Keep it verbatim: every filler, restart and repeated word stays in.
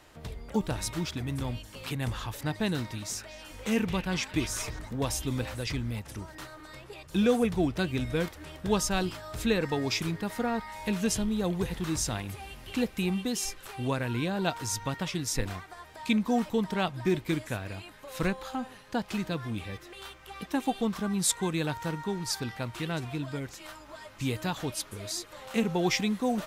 U taħsbux li minnhom kien hemm ħafna penalties, erbatax biss waslu mill-ħdax-il metru. L-ewwel gowl ta' Gilbert wasal fl-erba' u għoxrin ta' Frar elf tisa' wieħed u disgħin, tliet ijiem biss wara li għalaq żbatax-il sena. Kien gowl kontra Birkirkara f'rebħa ta' tlieta b'wieħed. Tafu kontra min skorja l-aktar goals fil-kampjonat Gilbert? Pieta Hotspurs, erba' u għoxrin gowl